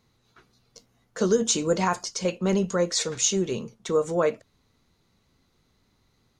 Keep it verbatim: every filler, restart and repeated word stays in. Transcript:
Colucci would have to take many breaks from shooting to avoid